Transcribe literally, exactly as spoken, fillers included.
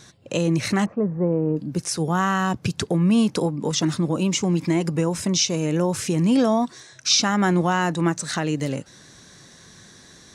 נכנס לזה בצורה פתאומית, או, או שאנחנו רואים שהוא מתנהג באופן שלא אופייני לו, שם הנורה האדומה צריכה להידלק.